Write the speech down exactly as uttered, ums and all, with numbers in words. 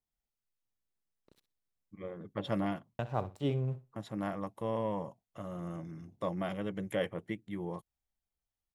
เออภาชนะนะถามจริงภาชนะแล้วก็เอ่อต่อมาก็จะเป็นไก่ผัดพริกหยวก